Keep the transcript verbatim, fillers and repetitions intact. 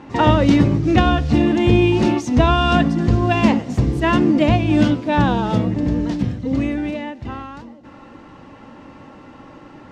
Oh, you can go to the east, go to the west, someday you'll come.